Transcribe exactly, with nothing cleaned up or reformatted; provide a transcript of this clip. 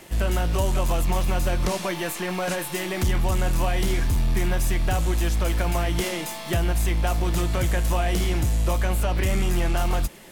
Это надолго, возможно до гроба, если мы разделим его на двоих. Ты навсегда будешь только моей, я навсегда буду только твоим. До конца времени нам от...